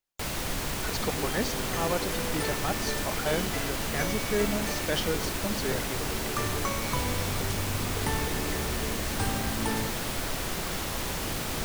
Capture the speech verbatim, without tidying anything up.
Als Komponist arbeitete Peter Matz vor allem für Fernsehfilme, Specials und Serien.